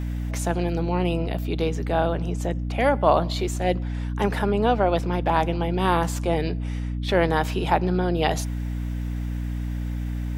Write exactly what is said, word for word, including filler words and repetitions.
seven in the morning a few days ago, and he said, terrible. And she said, I'm coming over with my bag and my mask. And sure enough, he had pneumonia.